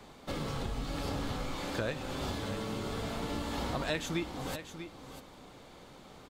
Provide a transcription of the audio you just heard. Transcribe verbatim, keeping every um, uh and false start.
Okay. I'm actually, I'm actually...